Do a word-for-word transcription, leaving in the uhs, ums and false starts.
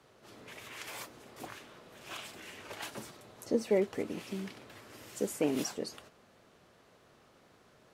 It's just very pretty. It's the same, it's just